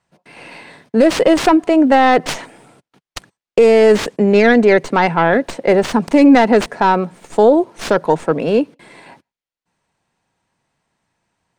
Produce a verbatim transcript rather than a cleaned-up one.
This is something that is near and dear to my heart. It is something that has come full circle for me.